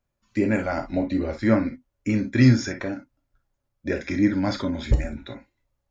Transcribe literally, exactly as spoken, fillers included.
tiene la motivación intrínseca de adquirir más conocimiento.